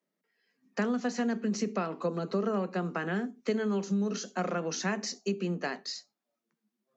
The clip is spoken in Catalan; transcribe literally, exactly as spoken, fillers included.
Tant la façana principal com la torre del campanar tenen els murs arrebossats i pintats.